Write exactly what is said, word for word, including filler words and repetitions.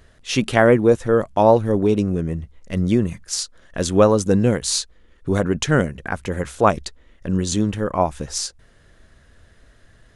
She carried with her all her waiting women and eunuchs, as well as the nurse, who had returned after her flight and resumed her office.